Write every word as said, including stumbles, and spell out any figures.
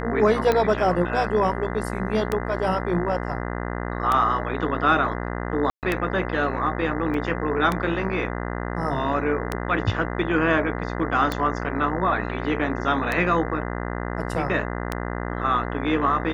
वही जगह बता रहे हो क्या जो हम लोग के सीनियर लोग का जहाँ पे हुआ था? हाँ हाँ वही तो बता रहा हूँ। तो वहाँ पे पता है क्या, वहाँ पे हम लोग नीचे प्रोग्राम कर लेंगे हाँ। और ऊपर छत पे जो है अगर किसी को डांस वांस करना होगा डीजे का इंतजाम रहेगा ऊपर। अच्छा ठीक है हाँ। तो ये वहाँ पे